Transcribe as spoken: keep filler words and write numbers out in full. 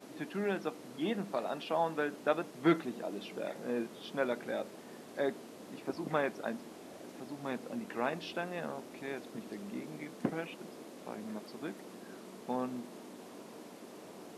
Tutorials auf jeden Fall anschauen, weil da wird wirklich alles schwer, äh, schnell erklärt. Äh, ich versuche mal jetzt eins, versuche mal jetzt an die Grindstange. Okay, jetzt bin ich dagegen gecrashed. Jetzt fahre ich nochmal zurück und